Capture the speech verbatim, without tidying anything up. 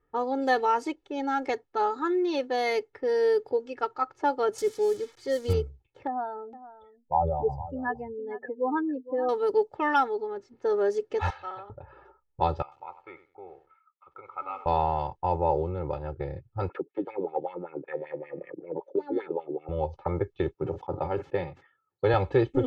아, 근데 맛있긴 하겠다. 한 입에 그 고기가 꽉 차가지고 육즙이 응, 캬 맞아. 맛있긴 하겠네. 그거 한 입 베어 물고 콜라 먹으면 진짜 맛있겠다. 맞아. 맛도 있고, 가끔 가다가, 아, 막 오늘 만약에 한 두 끼 정도 먹었는데, 뭔가 고기가 너무 못 먹어서 단백질이 부족하다 할 때, 그냥 트리플